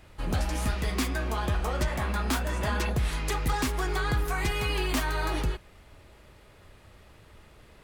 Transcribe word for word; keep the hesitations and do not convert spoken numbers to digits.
Must be something in the water, or that I'm my mother's daughter. Don't fuck with my